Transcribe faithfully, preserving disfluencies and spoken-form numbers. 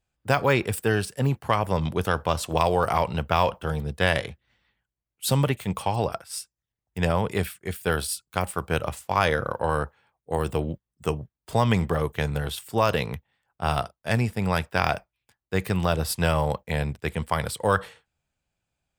That way, if there's any problem with our bus while we're out and about during the day, somebody can call us. You know, if if there's, God forbid, a fire or or the the plumbing broke and there's flooding, uh, anything like that, they can let us know and they can find us. Or